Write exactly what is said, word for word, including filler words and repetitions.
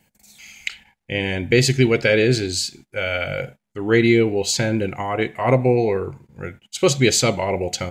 And basically what that is, is uh, the radio will send an audi- audible or, or it's supposed to be a sub-audible tone.